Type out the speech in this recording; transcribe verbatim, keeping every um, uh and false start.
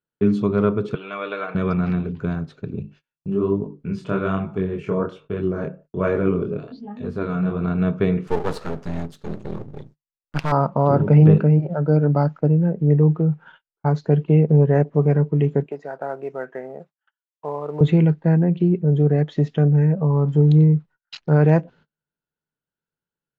Reels वगैरह पे चलने वाले गाने बनाने लग गए हैं आजकल ये, जो इंस्टाग्राम पे शॉर्ट्स पे वायरल हो जाए, ऐसा गाने बनाने पे फोकस करते हैं आजकल के लोग। हाँ, और तो कहीं पे न कहीं अगर बात करें ना, ये लोग खास करके रैप वगैरह को लेकर के ज़्यादा आगे बढ़ रहे हैं। और मुझे लगता है ना कि जो रैप सिस्टम है और जो ये अ, रैप